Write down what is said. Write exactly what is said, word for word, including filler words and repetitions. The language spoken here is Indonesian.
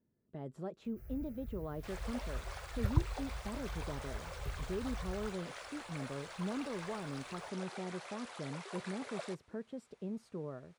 Beds let you individualize your comfort, so you sleep better together. J D Power ranks Sleep Number number one in customer satisfaction with mattresses purchased in-store.